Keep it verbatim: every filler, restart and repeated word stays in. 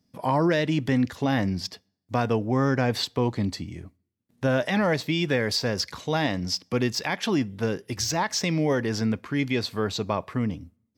have already been cleansed by the word I've spoken to you. The N R S V there says cleansed, but it's actually the exact same word as in the previous verse about pruning.